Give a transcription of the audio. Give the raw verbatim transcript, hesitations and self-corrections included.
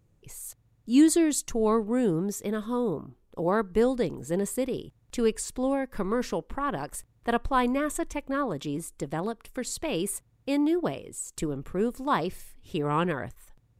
Users tour rooms in a home or buildings in a city to explore commercial products that apply NASA technologies developed for space in new ways to improve life here on Earth.